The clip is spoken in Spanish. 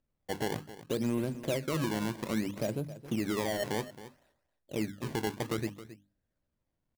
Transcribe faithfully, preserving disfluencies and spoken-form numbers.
Pero en unas casas, digamos, en mi casa, si yo llegara a agarrar el setenta por ciento.